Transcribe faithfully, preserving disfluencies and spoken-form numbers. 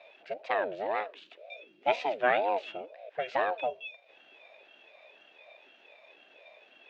ten times elapsed. This is very useful. For example,